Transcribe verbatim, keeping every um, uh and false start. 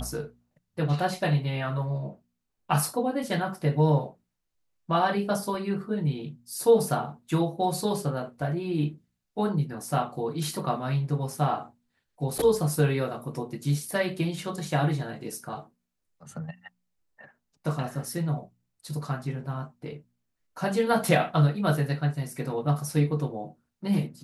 す。でも確かにね、あの、あそこまでじゃなくても、周りがそういうふうに操作、情報操作だったり、本人のさ、こう、意思とかマインドをさ、こう操作するようなことって実際現象としてあるじゃないですか。そうですね。だからさ、そういうのをちょっと感じるなって。感じるなって、あの、今全然感じないですけど、なんかそういうこともね、